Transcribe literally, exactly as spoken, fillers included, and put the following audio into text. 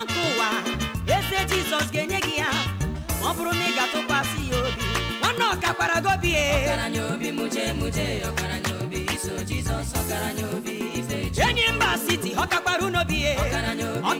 Kuwa, ese Jesus genyegia. Mobru nega to pasi yobi. Wano kapara gobi e. Okara nyobi muje muje. Okara nyobi so Jesus. Okara nyobi ife. Enyimba city hokaparu nobi e. Okara nyobi.